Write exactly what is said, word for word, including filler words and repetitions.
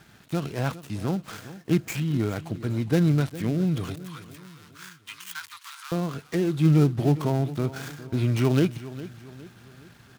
et artisans, et puis euh, accompagné d'animations, de rétro et d'une brocante, une journée